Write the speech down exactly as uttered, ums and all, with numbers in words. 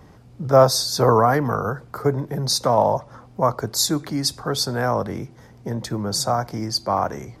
Thus Zoraimer couldn't install Wakatsuki's personality into Masaki's body.